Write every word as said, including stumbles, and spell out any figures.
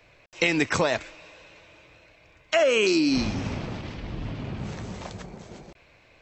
in the clip. Hey!